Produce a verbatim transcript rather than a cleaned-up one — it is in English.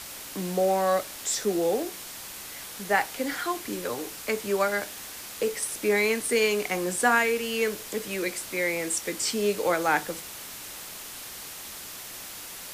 more tool that can help you if you are experiencing anxiety, if you experience fatigue or lack of